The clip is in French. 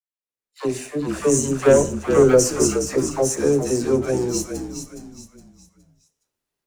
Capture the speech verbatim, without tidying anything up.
Il fut président de la Société française des organismes.